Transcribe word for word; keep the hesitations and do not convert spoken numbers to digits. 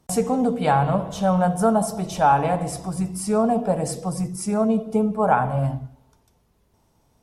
Al secondo piano c'è una zona speciale a disposizione per esposizioni temporanee.